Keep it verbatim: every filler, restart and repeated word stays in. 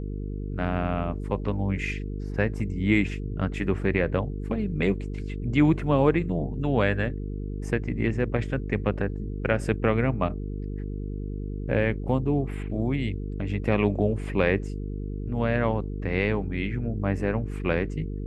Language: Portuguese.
na, faltando uns sete dias antes do feriadão. Foi meio que de última hora e não, não é, né? Sete dias é bastante tempo até para se programar. É, quando fui, a gente alugou um flat. Não era hotel mesmo, mas era um flat.